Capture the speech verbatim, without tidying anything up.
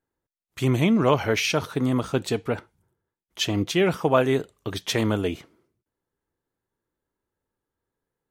Bhím hain rá thuirseach go néamacha dibre, téim dír chomhaile agus téim a lí.